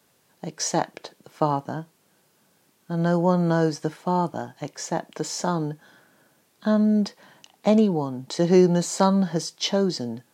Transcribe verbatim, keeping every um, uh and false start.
except the Father, and no one knows the Father except the Son, and anyone to whom the Son has chosen